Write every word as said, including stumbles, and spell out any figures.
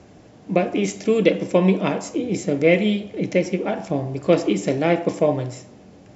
But it's true that performing arts is a very intensive art form because it's a live performance.